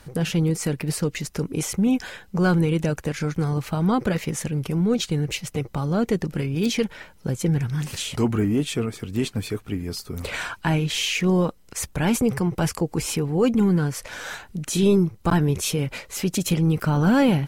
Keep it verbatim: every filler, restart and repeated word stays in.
отношению церкви с обществом и СМИ, главный редактор журнала «Фома», профессор МГИМО, член Общественной палаты. Добрый вечер, Владимир Романович. Добрый вечер, сердечно всех приветствую. А еще с праздником, поскольку сегодня у нас день памяти святителя Николая,